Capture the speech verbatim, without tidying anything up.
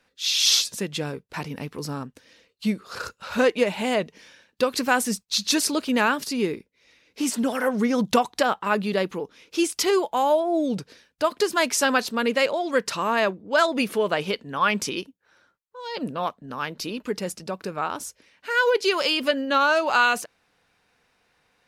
"Shh," said Joe, patting April's arm. "You hurt your head. Doctor Faust is j- just looking after you." "He's not a real doctor," argued April. "He's too old. Doctors make so much money they all retire well before they hit ninety. "I'm not ninety, protested Doctor Faust. "How would you even know?" asked